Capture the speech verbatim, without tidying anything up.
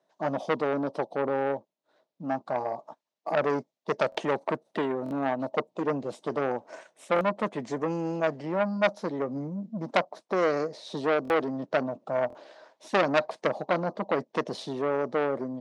あの歩道のところ、なんか歩いてた記憶っていうのは残ってるんですけど、その時自分が祇園祭を見見たくて四条通りにいたのか、そうやなくて他のとこ行ってて四条通りに